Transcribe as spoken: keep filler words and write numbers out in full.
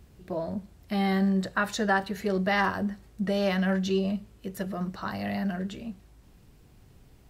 people. And after that you feel bad. Their energy, it's a vampire energy.